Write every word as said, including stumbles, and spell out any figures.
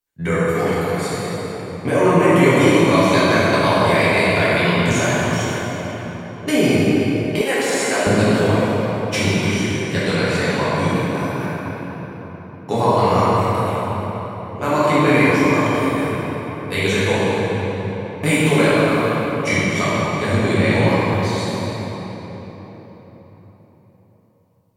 The Podcast. Me ollaan menty jo viikkokausia täyttä vauhtia eteenpäin ilman pysähdyksiä. Niin, kenelle sä sitä muuten toit? Jim kysyi ja tönäsi Emmaa kyynärpäällään. Kovalla naurahtamalla. Mä matkin merirosvokapteenia. Eikö se toimi? Ei todellakaan, Jim sanoi ja hymyilee omanlaisesti.